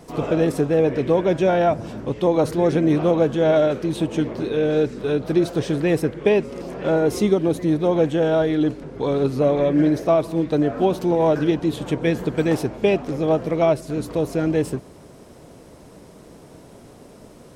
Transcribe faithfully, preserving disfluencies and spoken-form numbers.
sto pedeset devet događaja, od toga složenih događaja tisuću tristo šezdeset pet, sigurnosnih događaja ili za Ministarstvo unutarnjih poslova dvije tisuće petsto pedeset pet, za vatrogasce sto sedamdeset.